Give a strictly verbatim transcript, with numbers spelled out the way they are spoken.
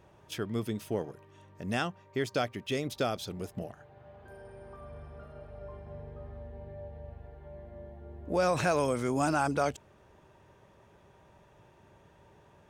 moving forward. And now, here's Doctor James Dobson with more. Well, hello, everyone. I'm Doctor